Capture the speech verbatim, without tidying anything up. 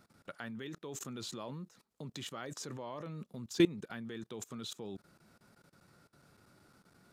ein weltoffenes Land und die Schweizer waren und sind ein weltoffenes Volk.